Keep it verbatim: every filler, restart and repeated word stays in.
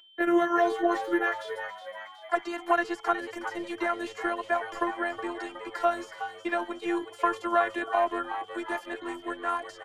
and whoever else wants to be next. I did want to just kind of continue down this trail about program building because, you know, when you first arrived at Auburn, we definitely were not